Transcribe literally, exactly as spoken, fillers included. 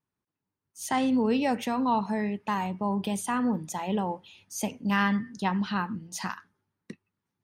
細妹約左我去大埔嘅三門仔路食晏飲下午茶